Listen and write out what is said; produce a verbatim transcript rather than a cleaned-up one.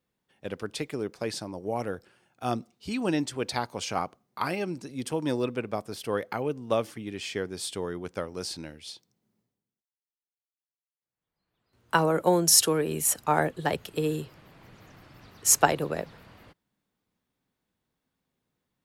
at a particular place on the water. Um, he went into a tackle shop. I am. You told me a little bit about this story. I would love for you to share this story with our listeners. Our own stories are like a spider web.